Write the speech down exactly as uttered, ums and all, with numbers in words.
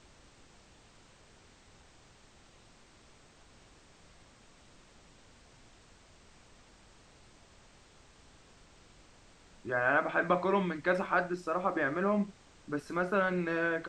يعني انا بحب اكلهم من كذا حد الصراحه بيعملهم. بس مثلا